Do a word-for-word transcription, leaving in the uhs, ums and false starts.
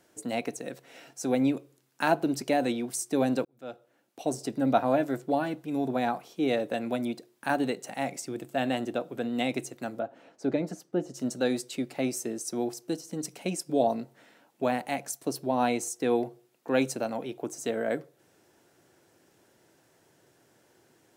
is negative. So when you add them together, you still end up with a positive number. However, if y had been all the way out here, then when you'd added it to x, you would have then ended up with a negative number. So we're going to split it into those two cases. So we'll split it into case one, where x plus y is still greater than or equal to zero.